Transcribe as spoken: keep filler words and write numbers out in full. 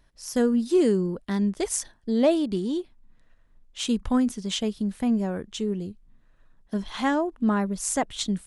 So you and this lady," she pointed a shaking finger at Julie, "have held my reception